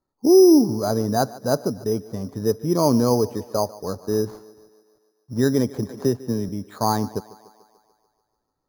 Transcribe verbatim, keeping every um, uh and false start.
Ooh, I mean, that's, that's a big thing, because if you don't know what your self-worth is, you're going to consistently be trying to